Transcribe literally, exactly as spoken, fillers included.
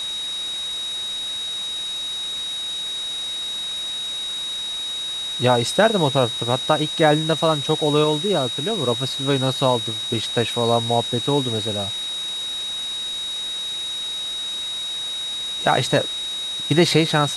Ya isterdim o tarafta. Hatta ilk geldiğinde falan çok olay oldu ya, hatırlıyor musun? Rafa Silva'yı nasıl aldı Beşiktaş falan muhabbeti oldu mesela. Ya işte bir de şey şansı